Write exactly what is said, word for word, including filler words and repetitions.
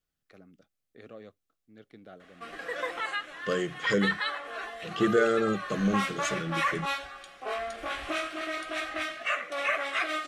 الكلام ده. ايه رايك نركن ده على جنب؟ طيب حلو كده، انا اطمنت مثلا بكده.